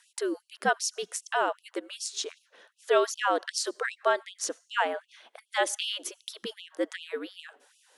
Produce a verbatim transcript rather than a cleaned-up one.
two becomes mixed up with the mischief, throws out a superabundance of bile, and thus aids in keeping up the diarrhea.